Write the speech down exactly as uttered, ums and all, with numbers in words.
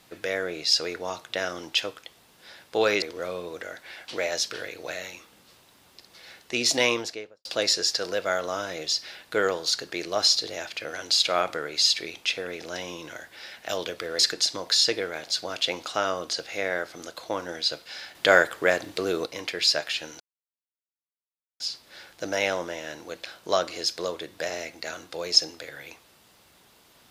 berries, so he walked down choked Boys Road or Raspberry Way. These names gave us places to live our lives. Girls could be lusted after on Strawberry Street, Cherry Lane, or elderberries could smoke cigarettes watching clouds of hair from the corners of dark red-blue intersections. The mailman would lug his bloated bag down Boysenberry.